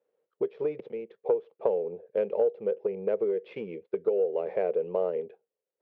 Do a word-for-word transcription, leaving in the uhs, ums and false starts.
which leads me to postpone and ultimately never achieve the goal I had in mind.